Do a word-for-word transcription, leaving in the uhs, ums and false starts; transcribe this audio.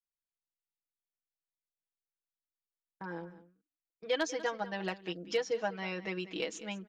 Ah, yo no soy tan fan de Blackpink, yo soy fan de, de B T S, me